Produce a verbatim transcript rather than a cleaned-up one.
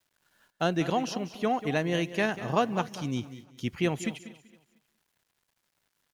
Un des grands champions est l'Américain Ron Marchini, qui prit ensuite